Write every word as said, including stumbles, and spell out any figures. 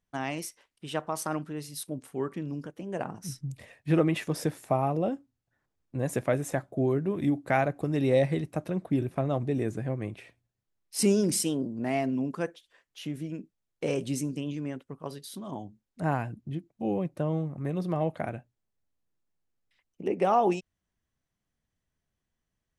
que já passaram por esse desconforto e nunca tem graça. Uhum. Geralmente você fala, né? Você faz esse acordo e o cara, quando ele erra, ele tá tranquilo. Ele fala, não, beleza, realmente. Sim, sim, né? Nunca tive é, desentendimento por causa disso, não. Ah, de boa, então, menos mal, cara. Legal, e